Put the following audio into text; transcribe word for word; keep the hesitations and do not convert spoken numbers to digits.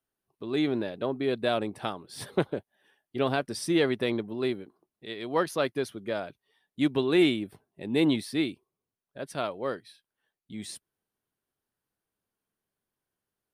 Believe in that. Don't be a doubting Thomas. You don't have to see everything to believe it. it. It works like this with God. You believe, and then you see. That's how it works. You